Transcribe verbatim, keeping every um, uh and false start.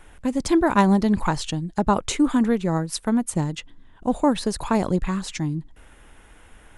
By the timber island in question, about two hundred yards from its edge, a horse is quietly pasturing.